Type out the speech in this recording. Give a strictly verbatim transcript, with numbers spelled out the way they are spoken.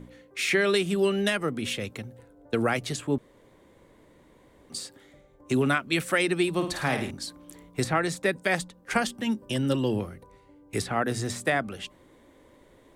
Surely he will never be shaken. The righteous will. He will not be afraid of evil tidings. His heart is steadfast, trusting in the Lord. His heart is established.